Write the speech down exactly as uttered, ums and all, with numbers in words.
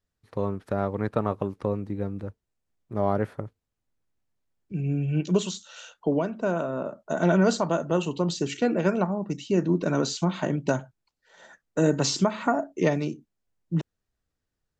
غلطان بتاع اغنية انا غلطان دي جامدة، لو عارفها. مم، بص بص، هو انت، انا انا بسمع بقى بقى سلطان، بس المشكله الاغاني العربي دي يا دود انا بسمعها امتى؟ أه بسمعها يعني